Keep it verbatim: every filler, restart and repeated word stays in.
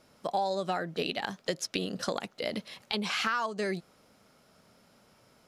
all of our data that's being collected and how they're